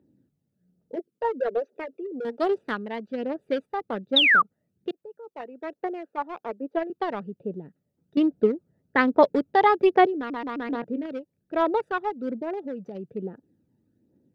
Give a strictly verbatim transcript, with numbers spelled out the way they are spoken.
ଉକ୍ତ ବ୍ୟବସ୍ଥାଟି ମୋଗଲ ସାମ୍ରାଜ୍ୟର ଶେଷ ପର୍ଯ୍ୟନ୍ତ କେତେକ ପରିବର୍ତ୍ତନ ସହ ଅବିଚଳିତ ରହିଥିଲା, କିନ୍ତୁ ତାଙ୍କ ଉତ୍ତରାଧିକାରୀମାନଙ୍କ ଅଧୀନରେ କ୍ରମଶଃ ଦୁର୍ବଳ ହୋଇଯାଇଥିଲା।